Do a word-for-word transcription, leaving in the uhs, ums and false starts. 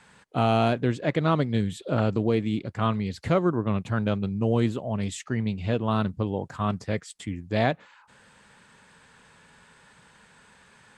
Uh, there's economic news, uh, the way the economy is covered. We're going to turn down the noise on a screaming headline and put a little context to that.